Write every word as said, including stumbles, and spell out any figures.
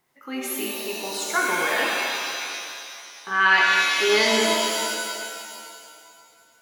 typically see people struggle with uh, in